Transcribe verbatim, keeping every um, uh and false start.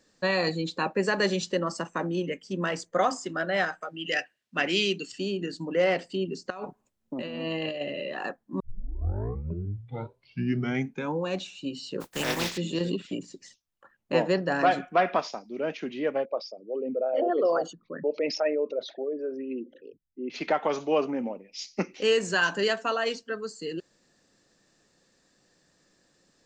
né? A gente tá, apesar da gente ter nossa família aqui mais próxima, né? A família, marido, filhos, mulher, filhos, tal. Uhum. É... Aqui, né? Então é difícil. Tem muitos dias difíceis. Bom, é verdade. Vai, vai passar. Durante o dia vai passar. Vou lembrar. É vou lógico. Pensar, é. Vou pensar em outras coisas e, e ficar com as boas memórias. Exato. Eu ia falar isso para você.